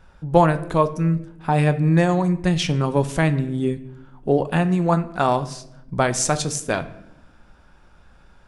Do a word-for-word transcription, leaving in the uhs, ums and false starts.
Bonnet Cotton, I have no intention of offending you or anyone else by such a step.